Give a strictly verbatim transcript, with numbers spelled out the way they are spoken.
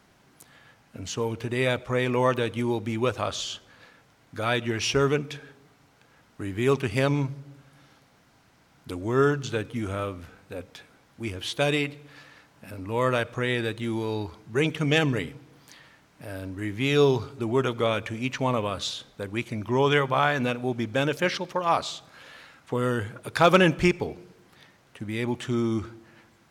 And so today I pray, Lord, that you will be with us. Guide your servant. Reveal to him the words that you have, that we have studied. And Lord, I pray that you will bring to memory and reveal the word of God to each one of us, that we can grow thereby and that it will be beneficial for us, for a covenant people, to be able to